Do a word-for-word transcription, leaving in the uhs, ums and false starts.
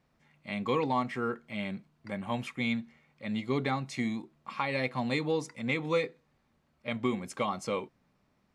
and go to launcher and then home screen, and you go down to hide icon labels, enable it, and boom, it's gone. So